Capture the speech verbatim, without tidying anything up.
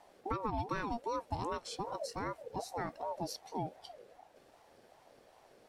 when the legality of the election itself is not in dispute.